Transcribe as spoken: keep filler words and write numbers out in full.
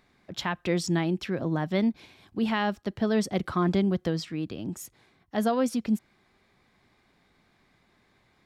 chapters nine through eleven, we have the Pillars Ed Condon with those readings. As always, you can